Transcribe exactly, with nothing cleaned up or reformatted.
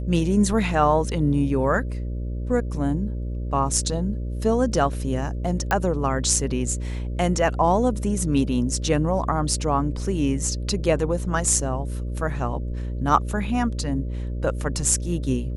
Meetings were held in New York, Brooklyn, Boston, Philadelphia, and other large cities, and at all of these meetings General Armstrong pleased, together with myself, for help, not for Hampton, but for Tuskegee.